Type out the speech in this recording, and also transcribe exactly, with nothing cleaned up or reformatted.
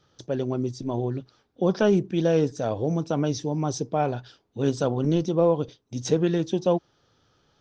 Masepaleng wa Metsimaholo o tla ipilaetsa ho motsamaisi wa masepala ho etsa bonnete ba hore ditshebeletso tsa